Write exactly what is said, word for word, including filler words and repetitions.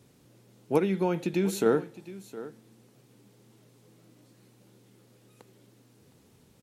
What are you going to do, sir?